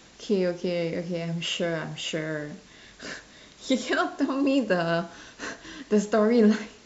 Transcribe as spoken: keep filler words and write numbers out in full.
okay okay okay I'm sure I'm sure you cannot tell me the the storyline